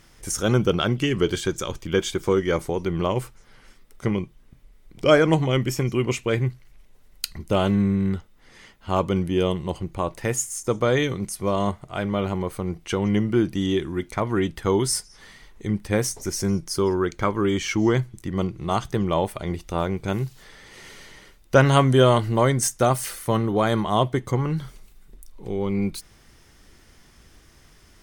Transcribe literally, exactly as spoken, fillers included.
das Rennen dann angehe, weil das ist jetzt auch die letzte Folge ja vor dem Lauf, können wir da ja nochmal ein bisschen drüber sprechen. Dann haben wir noch ein paar Tests dabei, und zwar einmal haben wir von Joe Nimble die Recovery Toes im Test. Das sind so Recovery-Schuhe, die man nach dem Lauf eigentlich tragen kann. Dann haben wir neuen Stuff von Y M R bekommen, und